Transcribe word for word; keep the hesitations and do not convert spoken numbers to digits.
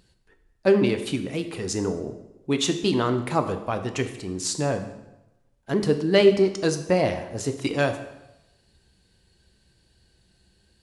only a few acres in all, which had been uncovered by the drifting snow, and had laid it as bare as if the earth